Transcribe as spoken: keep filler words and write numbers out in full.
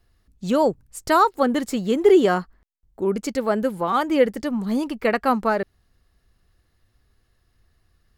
யோவ், stop வந்துருச்சு எந்திரிய்யா. குடிச்சிட்டு வந்து வாந்தி எடுத்துட்டு மயங்கி கிடக்கான் பாரு.